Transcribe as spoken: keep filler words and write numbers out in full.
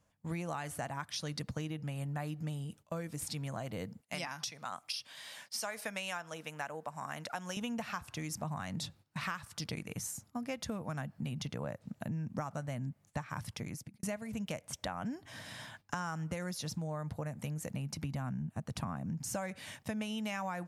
realised that actually depleted me and made me overstimulated and yeah. too much. So for me, I'm leaving that all behind. I'm leaving the have-tos behind. I have to do this. I'll get to it when I need to do it, and rather than the have-tos, because everything gets done. Um, there is just more important things that need to be done at the time. So for me now, I